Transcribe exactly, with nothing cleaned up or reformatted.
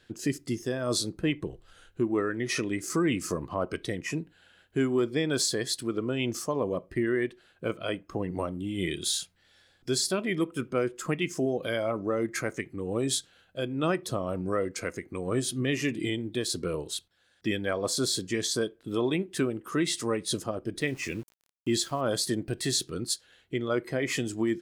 fifty thousand people who were initially free from hypertension, who were then assessed with a mean follow-up period of eight point one years. The study looked at both twenty-four hour road traffic noise and nighttime road traffic noise measured in decibels. The analysis suggests that the link to increased rates of hypertension is highest in participants in locations with